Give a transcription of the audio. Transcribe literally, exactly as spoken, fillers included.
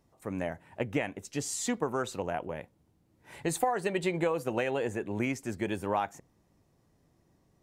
from there. Again, it's just super versatile that way. As far as imaging goes, the Layla is at least as good as the Roxy.